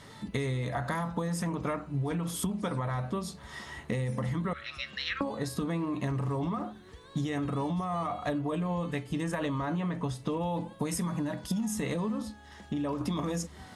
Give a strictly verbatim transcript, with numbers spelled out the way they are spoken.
Eh, acá puedes encontrar vuelos súper baratos. Eh, por ejemplo, en enero estuve en, en Roma. Y en Roma el vuelo de aquí desde Alemania me costó, puedes imaginar, quince euros. Y la última vez